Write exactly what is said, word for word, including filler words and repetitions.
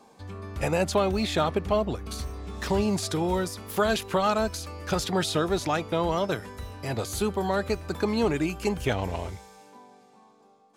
And that's why we shop at Publix. Clean stores, fresh products, customer service like no other, and a supermarket the community can count on.